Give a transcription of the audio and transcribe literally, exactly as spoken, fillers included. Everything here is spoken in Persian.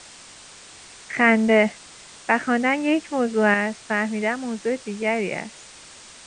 خنده، و خواندن یک موضوع است، فهمیدن موضوع دیگری است.